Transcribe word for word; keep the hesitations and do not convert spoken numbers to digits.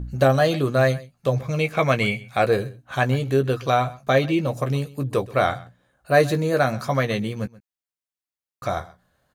दानाय लुनाय, दंफांनि खामानि आरो हानि दो दोख्ला बायदि नखरनि उद्यगफ्रा रायजोनि रां खामायनायनि मोनसे फुंखा।